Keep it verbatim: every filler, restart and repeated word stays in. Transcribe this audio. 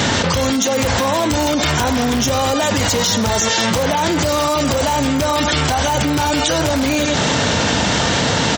کنجای پامون همونجا لب چشم است. بلندم بلندم فقط من تو رو می